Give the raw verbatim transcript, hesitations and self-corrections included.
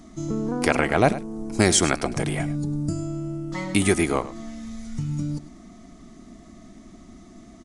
que regalar es una tontería. Y yo digo,